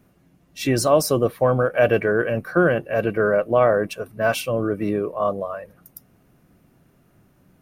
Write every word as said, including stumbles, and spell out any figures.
She is also the former editor and current editor-at-large of National Review Online.